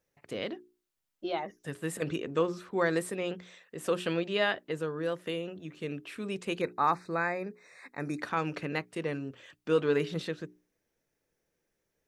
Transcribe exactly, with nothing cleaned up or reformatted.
Yes. Just listen, those who are listening, social media is a real thing. You can truly take it offline and become connected and build relationships with